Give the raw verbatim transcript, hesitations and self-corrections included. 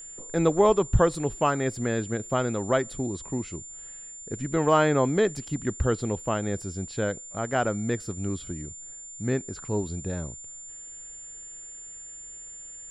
In the world of personal finance management, finding the right tool is crucial. If you've been relying on Mint to keep your personal finances in check, I got a mix of news for you. Mint is closing down.